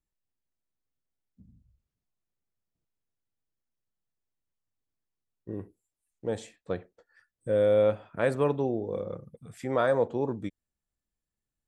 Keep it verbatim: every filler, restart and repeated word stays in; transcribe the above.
مم. ماشي طيب. آه عايز برضو، آه في معايا موتور